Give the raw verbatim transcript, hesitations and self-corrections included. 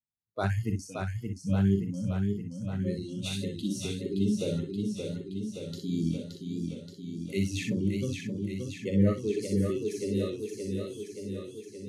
que existe um existe um existe é a melhor coisa que é a melhor coisa que é a melhor coisa que é a melhor coisa que é a melhor coisa